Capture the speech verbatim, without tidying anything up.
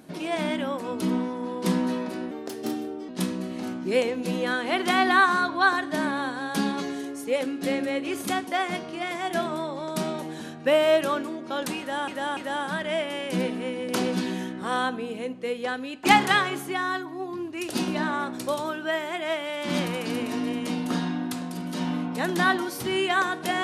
quiero que mi ángel de la guarda siempre me dice te quiero, pero nunca olvidaré a mi gente y a mi tierra, y si algún día volveré y Andalucía te